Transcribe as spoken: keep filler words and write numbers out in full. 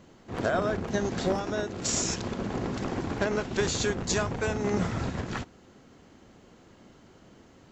Pelican plummets, and the fish are jumping.